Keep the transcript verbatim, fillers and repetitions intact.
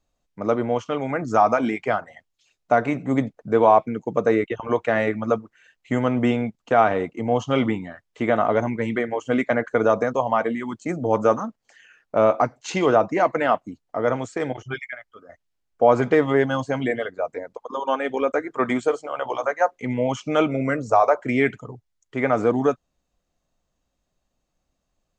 मतलब emotional moment ज्यादा लेके आने हैं, ताकि क्योंकि देखो आपको पता ही है कि हम लोग क्या है, मतलब ह्यूमन बीइंग क्या है, एक इमोशनल बीइंग है, ठीक है ना। अगर हम कहीं पे इमोशनली कनेक्ट कर जाते हैं तो हमारे लिए वो चीज बहुत ज्यादा अ, अच्छी हो जाती है अपने आप ही, अगर हम उससे इमोशनली कनेक्ट हो जाए, पॉजिटिव वे में उसे हम लेने लग जाते हैं। तो मतलब उन्होंने बोला था कि प्रोड्यूसर्स ने उन्हें बोला था कि आप इमोशनल मूवमेंट ज्यादा क्रिएट करो, ठीक है ना, जरूरत।